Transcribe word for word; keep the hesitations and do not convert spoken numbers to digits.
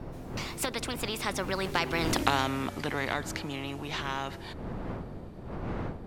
So the Twin Cities has a really vibrant um, literary arts community. We have